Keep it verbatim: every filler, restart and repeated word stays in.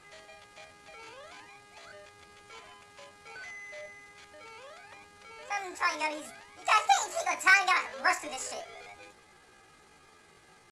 Try and get these. You guys can't take a time, gotta rush through this shit.